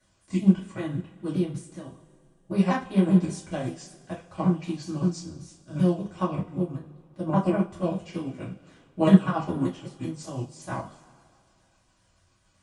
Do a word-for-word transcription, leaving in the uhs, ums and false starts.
Dear friend William Still, we have here in this place, at Conchie's Nonsense, an old coloured woman, the mother of twelve children, one half of which has been sold south.